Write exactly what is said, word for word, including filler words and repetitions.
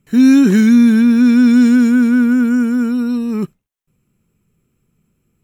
Hoo hoo.